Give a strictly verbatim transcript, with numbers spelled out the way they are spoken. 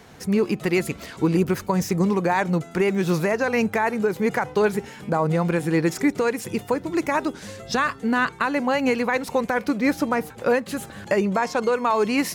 dois mil e treze. O livro ficou em segundo lugar no Prêmio José de Alencar em dois mil e catorze da União Brasileira de Escritores e foi publicado já na Alemanha. Ele vai nos contar tudo isso, mas antes, embaixador Maurício